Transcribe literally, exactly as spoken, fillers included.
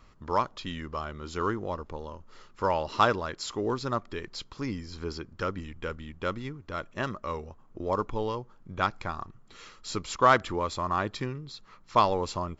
Brought to you by Missouri Water Polo. For all highlights, scores, and updates, please visit w w w dot m o water polo dot com. Subscribe to us on iTunes, follow us on